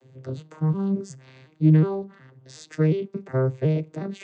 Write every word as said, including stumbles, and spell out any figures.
those prongs, you know, straight, perfect, abstract.